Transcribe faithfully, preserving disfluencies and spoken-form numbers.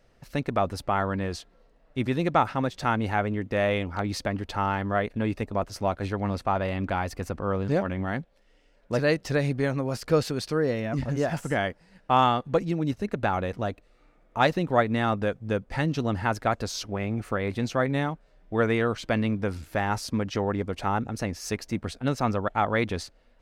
think about this, Byron, is if you think about how much time you have in your day and how you spend your time, right? I know you think about this a lot because you're one of those five a.m. guys that gets up early in the yep. morning, right? Like, today, today being on the West Coast, it was three a.m. Yes. Okay. Uh, but you know, when you think about it, like, I think right now that the pendulum has got to swing for agents right now where they are spending the vast majority of their time. I'm saying sixty percent. I know it sounds outrageous.